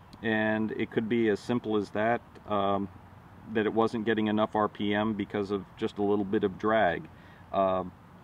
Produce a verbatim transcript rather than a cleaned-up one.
and it could be as simple as that, um, that it wasn't getting enough R P M because of just a little bit of drag. Uh,